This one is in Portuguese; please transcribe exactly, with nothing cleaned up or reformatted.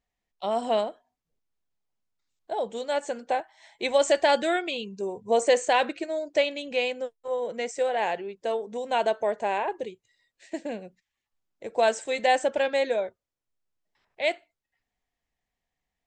Aham. Não, do nada você não tá. E você tá dormindo. Você sabe que não tem ninguém no- nesse horário. Então, do nada a porta abre. Eu quase fui dessa pra melhor. É,